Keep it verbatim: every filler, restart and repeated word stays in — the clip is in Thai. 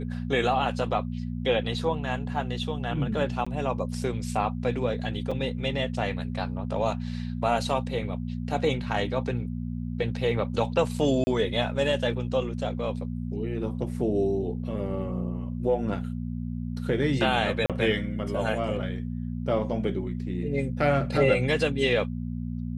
หรือเราอาจจะแบบเกิดในช่วงนั้นทันในช่วงนั้นมันก็เลยทำให้เราแบบซึมซับไปด้วยอันนี้ก็ไม่ไม่แน่ใจเหมือนกันเนาะแต่ว่าบาราชอบเพลงแบบถ้าเพลงไทยก็เป็นเป็นเพลงแบบด็อกเตอร์ฟูอย่างเงี้ยไม่แน่ใจคุณต้นรู้จักก็แบบอุ้ยด็อกเตอร์ฟูเอ่อวงอ่ะเคยได้ยิใช่นครับเป็นเป็นแต่เพลงมันร้ใช่องว่าอะไรแต่เราต้องไปดูอีกทีเพลงถ้าเพลถ้าแบบงก็จะมีแบบ